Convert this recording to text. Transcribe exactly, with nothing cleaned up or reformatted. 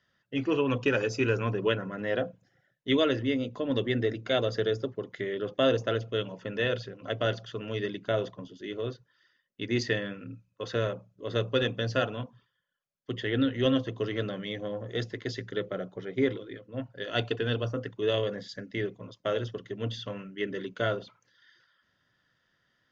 Incluso uno quiera decirles, ¿no? De buena manera. Igual es bien incómodo, bien delicado hacer esto porque los padres tal vez pueden ofenderse. Hay padres que son muy delicados con sus hijos y dicen, o sea, o sea, pueden pensar, ¿no? Pucha, yo no, yo no estoy corrigiendo a mi hijo, este que se cree para corregirlo, Dios, ¿no? Eh, hay que tener bastante cuidado en ese sentido con los padres porque muchos son bien delicados.